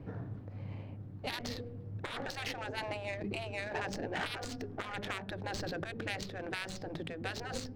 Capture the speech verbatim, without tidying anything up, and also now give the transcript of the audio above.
Yet, our position within the E U has enhanced our attractiveness as a good place to invest and to do business.